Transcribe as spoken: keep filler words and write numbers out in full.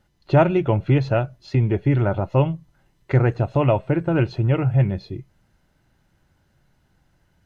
Charlie confiesa, sin decir la razón, que rechazó la oferta del señor Hennessy.